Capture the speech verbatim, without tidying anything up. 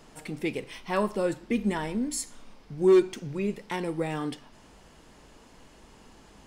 configured? How have those big names worked with and around